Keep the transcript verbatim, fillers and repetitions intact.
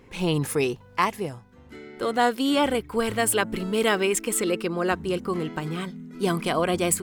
Pain-free. Advil. ¿Todavía recuerdas la primera vez que se le quemó la piel con el pañal? Y aunque ahora ya es